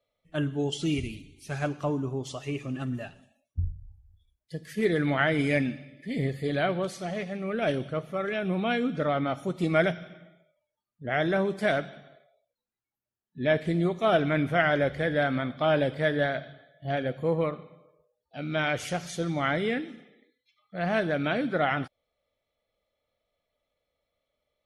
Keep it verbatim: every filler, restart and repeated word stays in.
البوصيري، فهل قوله صحيح أم لا؟ تكفير المعين فيه خلاف، والصحيح أنه لا يكفر لأنه ما يدرى ما ختم له، لعله تاب، لكن يقال من فعل كذا من قال كذا هذا كفر. أما الشخص المعين فهذا ما يدرى عنه.